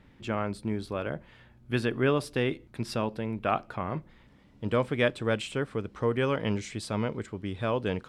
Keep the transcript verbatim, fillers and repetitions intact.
John's newsletter, visit real estate consulting dot com. And don't forget to register for the Pro Dealer Industry Summit, which will be held in